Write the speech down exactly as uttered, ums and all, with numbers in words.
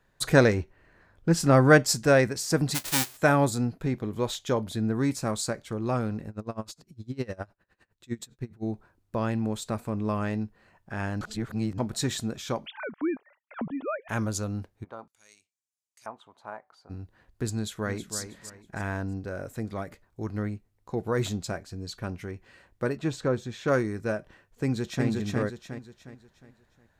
Kelly, listen, I read today that seventy-two thousand people have lost jobs in the retail sector alone in the last year due to people buying more stuff online and competition that shops like Amazon, who don't pay council tax and business rates, rates and uh, things like ordinary corporation tax in this country. But it just goes to show you that things are changing. Things are changing, changing, changing, changing, changing.